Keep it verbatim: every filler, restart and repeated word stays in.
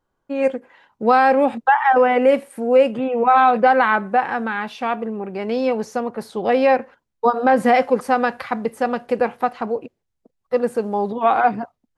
كتير، واروح بقى والف واجي واقعد العب بقى مع الشعاب المرجانيه والسمك الصغير. واما ازهق اكل سمك، حبه سمك كده اروح فاتحه بقي. خلص الموضوع.